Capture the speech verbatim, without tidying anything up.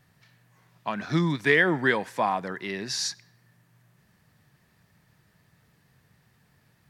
on who their real father is.